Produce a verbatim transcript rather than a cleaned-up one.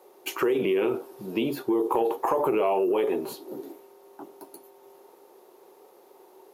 Australia, these were called crocodile wagons.